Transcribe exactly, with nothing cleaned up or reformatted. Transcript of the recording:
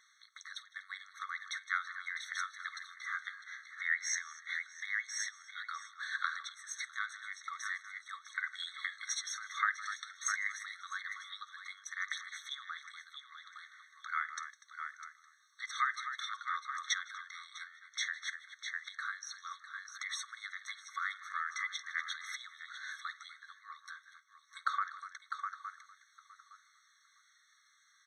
Because we've been waiting for like two thousand years for something that was going to happen very soon, very, very soon ago. Uh, Jesus, two thousand years ago said, don't be R P, and it's just sort of hard to take it seriously in the light of all of the things that actually feel like the end of the world, but aren't, but aren't, aren't. It's hard to talk about Judgment Day and church and church because, well, because there's so many other things vying for our attention that actually feel like the end of the world. The economy, the economy, the economy.